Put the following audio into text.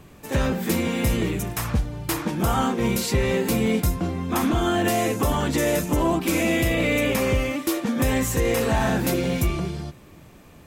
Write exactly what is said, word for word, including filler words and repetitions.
David, mamie chérie, maman est bon Dieu pour qui, mais c'est la vie.